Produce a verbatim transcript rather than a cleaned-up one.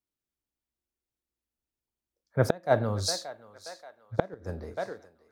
And if that God knows better than David,